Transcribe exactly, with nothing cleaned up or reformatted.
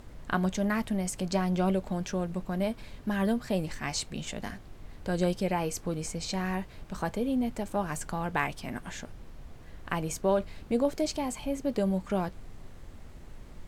اما چون نتونست که جنجال رو کنترل بکنه، مردم خیلی خشمگین شدن، تا جایی که رئیس پلیس شهر به خاطر این اتفاق از کار برکنار شد. الیس بول میگفتش که از حزب دموکرات